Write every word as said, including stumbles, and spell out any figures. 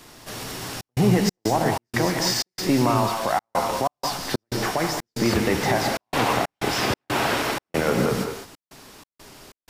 When he hits the water, he's going sixty miles per hour plus, which is like twice the speed that they test plane crashes. You know, the,